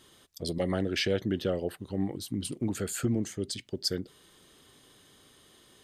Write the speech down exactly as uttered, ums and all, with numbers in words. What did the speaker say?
Also bei meinen Recherchen bin ich ja darauf gekommen, es müssen ungefähr fünfundvierzig Prozent